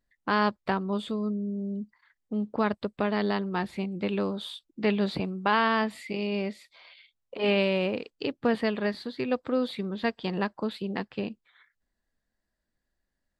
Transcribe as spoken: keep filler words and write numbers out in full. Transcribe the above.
Adaptamos un, un cuarto para el almacén de los, de los envases, eh, y pues el resto sí lo producimos aquí en la cocina, que